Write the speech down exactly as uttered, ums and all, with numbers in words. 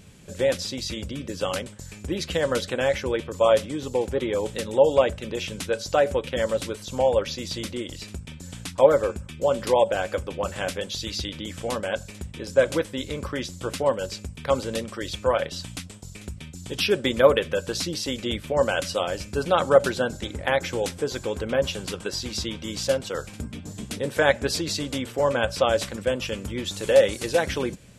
advanced C C D design, these cameras can actually provide usable video in low light conditions that stifle cameras with smaller C C Ds. However, one drawback of the one half inch C C D format is that with the increased performance comes an increased price. It should be noted that the C C D format size does not represent the actual physical dimensions of the C C D sensor. In fact, the C C D format size convention used today is actually